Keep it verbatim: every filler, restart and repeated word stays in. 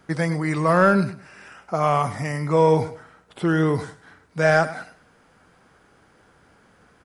Everything we learn uh, and go through that